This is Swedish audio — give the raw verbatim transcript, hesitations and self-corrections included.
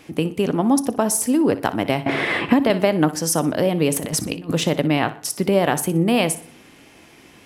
Inte till, man måste bara sluta med det. Jag hade en vän också som envisades med något skede med att studera sin näs